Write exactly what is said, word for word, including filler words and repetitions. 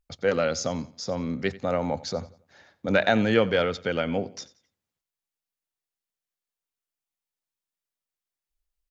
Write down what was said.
spelare som, som vittnar om också. Men det är ännu jobbigare att spela emot.